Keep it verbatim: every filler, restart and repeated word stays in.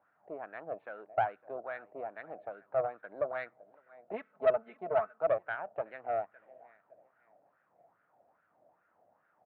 thi hành án hình sự tại cơ quan thi hành án hình sự công an tỉnh Long An. Tiếp giờ làm việc với đoàn có đại tá Trần Văn Hè.